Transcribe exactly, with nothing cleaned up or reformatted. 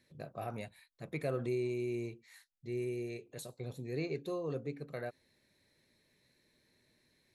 nggak paham ya. Tapi kalau di di tes of kingdom sendiri itu lebih ke peradaban